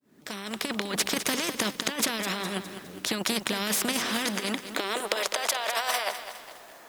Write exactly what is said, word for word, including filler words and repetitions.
काम के बोझ के तले दबता जा रहा हूँ क्योंकि क्लास में हर दिन काम बढ़ता जा रहा है।